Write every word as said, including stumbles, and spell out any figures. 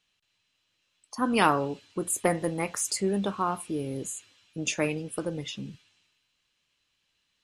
Tamyao would spend the next two and a half years in training for the mission.